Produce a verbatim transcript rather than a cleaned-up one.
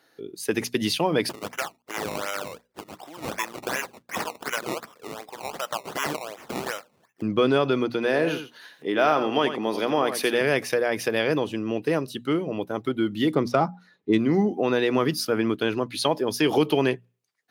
cette expédition avec ce matelas. Et, euh, du coup, on avait une motoneige plus forte que la nôtre et on commence à partir. On fait, euh... une bonne heure de motoneige. Et là, à un moment, il commence vraiment à accélérer, accélérer, accélérer dans une montée un petit peu. On montait un peu de biais comme ça. Et nous, on allait moins vite, on avait une motoneige moins puissante et on s'est retourné.